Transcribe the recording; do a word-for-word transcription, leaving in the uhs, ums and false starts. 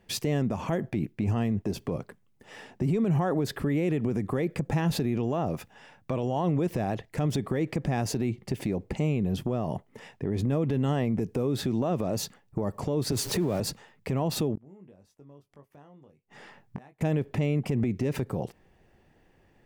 understand the heartbeat behind this book. The human heart was created with a great capacity to love, but along with that comes a great capacity to feel pain as well. There is no denying that those who love us, who are closest to us, can also wound us the most profoundly. That kind of pain can be difficult.